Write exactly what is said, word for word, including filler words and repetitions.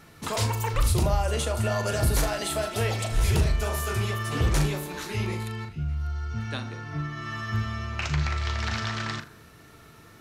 Komm, zumal ich auch glaube, dass es eigentlich weit bringt. Direkt aus der Klinik. Danke.